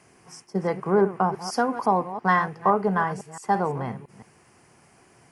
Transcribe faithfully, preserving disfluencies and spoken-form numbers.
to the group of so-called planned organized settlement.